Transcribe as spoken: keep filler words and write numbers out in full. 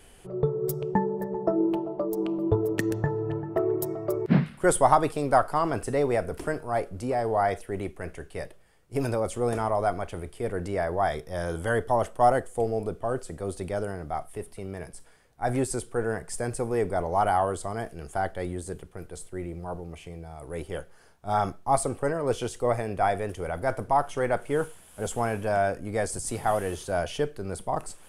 Chris with Hobby King dot com, and today we have the PrintRite D I Y three D printer kit. Even though it's really not all that much of a kit or D I Y. A very polished product, full molded parts, it goes together in about fifteen minutes. I've used this printer extensively, I've got a lot of hours on it, and in fact I used it to print this three D marble machine uh, right here. Um, awesome printer, let's just go ahead and dive into it. I've got the box right up here. I just wanted uh, you guys to see how it is uh, shipped in this box.